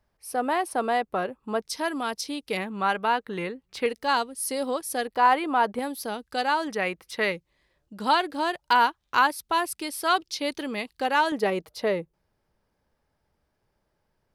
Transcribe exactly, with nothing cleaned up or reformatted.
समय समय पर मच्छर माछीकेँ मारबाक लेल छिड़काव सेहो सरकारी माध्यमसँ कराओल जाइत छै, घर घर आ आसपास के सब क्षेत्रमे कराओल जाइत छै।